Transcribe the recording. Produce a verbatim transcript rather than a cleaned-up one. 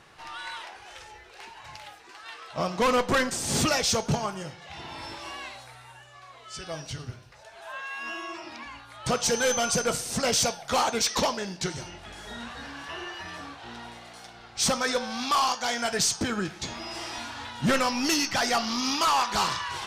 I'm going to bring flesh upon you. Sit down, children. Touch your neighbor and say, the flesh of God is coming to you. Some of you maga in the spirit. You're not meager, you're maga.